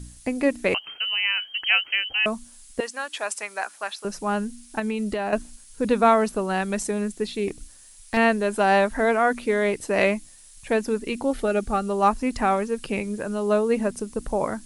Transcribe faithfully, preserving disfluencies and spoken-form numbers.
In good faith. There's no trusting that fleshless one, I mean death, who devours the lamb as soon as the sheep, and, as I have heard our curate say, treads with equal foot upon the lofty towers of kings and the lowly huts of the poor.